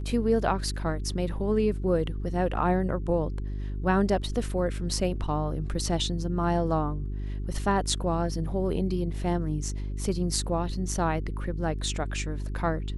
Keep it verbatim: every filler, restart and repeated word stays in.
Two-wheeled ox carts made wholly of wood, without iron or bolt, wound up to the fort from Saint Paul in processions a mile long, with fat squaws and whole Indian families sitting squat inside the crib-like structure of the cart.